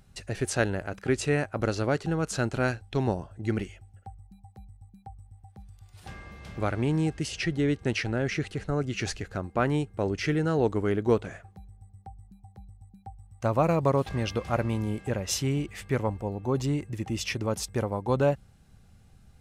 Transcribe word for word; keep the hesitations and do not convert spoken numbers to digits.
Официальное открытие образовательного центра ТУМО Гюмри. В Армении тысяча девять начинающих технологических компаний получили налоговые льготы. Товарооборот между Арменией и Россией в первом полугодии две тысячи двадцать первого года